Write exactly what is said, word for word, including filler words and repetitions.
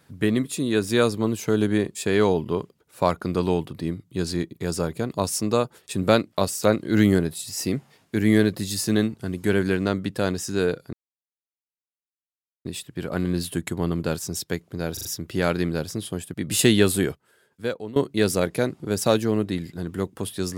Benim için yazı yazmanın şöyle bir şeyi oldu. Farkındalığı oldu diyeyim yazı yazarken. Aslında şimdi ben aslen ürün yöneticisiyim. Ürün yöneticisinin hani görevlerinden bir tanesi de hani işte bir analiz dokümanı mı dersin, spec mi dersin, P R D mi dersin, sonuçta bir, bir şey yazıyor. Ve onu yazarken ve sadece onu değil, hani blog post yazılı